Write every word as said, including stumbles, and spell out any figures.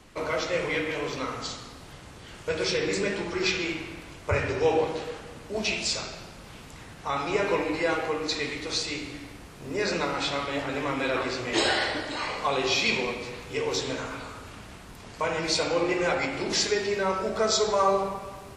Každého jedného z nás. Pretože my sme tu prišli pre dôvod, učiť sa. A my ako ľudia, ako ľudské bytosti, neznášame a nemáme radi zmeny. Ale život je o zmenách. Pane, my sa modlíme, aby Duch Svätý nám ukazoval